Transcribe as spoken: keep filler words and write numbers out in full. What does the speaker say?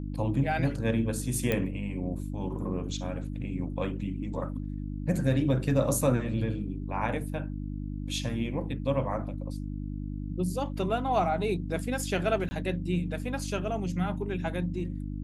طالبين يعني. حاجات غريبة، سي سي ان اي وفور مش عارف ايه واي بي بي، حاجات غريبة كده اصلا اللي اللي عارفها مش هيروح يتدرب عندك اصلا. بالظبط، الله ينور عليك. ده في ناس شغاله بالحاجات دي، ده في ناس شغاله ومش معاها كل الحاجات دي.